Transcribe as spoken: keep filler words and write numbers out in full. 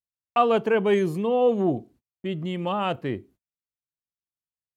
Але треба їх знову піднімати.